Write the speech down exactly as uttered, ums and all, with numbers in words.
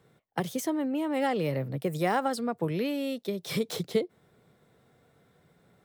αρχίσαμε μία μεγάλη έρευνα και διάβασμα πολύ και και και και.